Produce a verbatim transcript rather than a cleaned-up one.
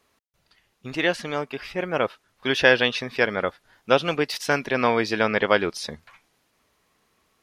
Интересы мелких фермеров, включая женщин-фермеров, должны быть в центре новой зеленой революции.